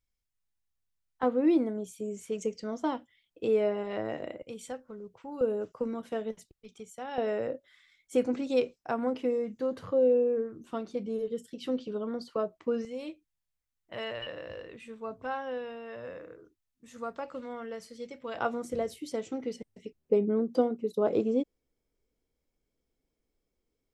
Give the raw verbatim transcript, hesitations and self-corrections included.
Ah oui, oui, non, mais c'est c'est exactement ça. Et, euh, et ça, pour le coup, euh, comment faire respecter ça, euh, c'est compliqué. À moins que d'autres, euh, enfin, qu'il y ait des restrictions qui vraiment soient posées, euh, je vois pas, euh, je vois pas comment la société pourrait avancer là-dessus, sachant que ça fait quand même longtemps que ce droit existe.